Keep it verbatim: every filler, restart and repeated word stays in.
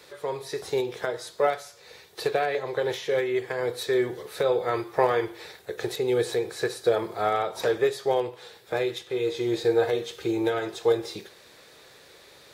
From City Ink Express. Today I'm going to show you how to fill and prime a continuous ink system. Uh, so this one for H P is using the H P nine twenty.